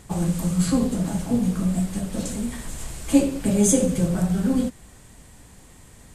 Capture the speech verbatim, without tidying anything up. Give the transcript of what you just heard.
Ho riconosciuto ad alcuni commentatori che, per esempio, quando lui